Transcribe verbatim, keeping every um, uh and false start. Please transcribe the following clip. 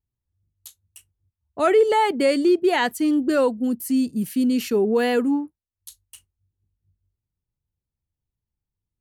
Orílẹ̀-èdè Libya ti ń gbé ogun ti ìfiniṣòwò ẹrú.